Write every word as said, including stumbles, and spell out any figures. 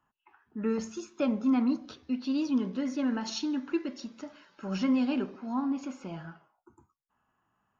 Le système dynamique utilise une deuxième machine plus petite pour générer le courant nécessaire.